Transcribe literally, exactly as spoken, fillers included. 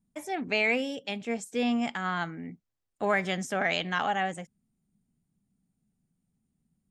It's a very interesting um origin story and not what I was expecting.